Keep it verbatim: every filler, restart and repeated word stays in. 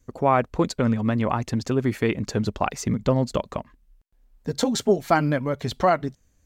Required points only on menu items, delivery fee and terms apply. See mcdonalds dot com. The TalkSport Fan Network is proudly